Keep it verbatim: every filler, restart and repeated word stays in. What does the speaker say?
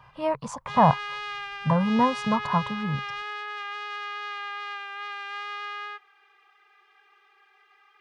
Here is a clerk, though he knows not how to read.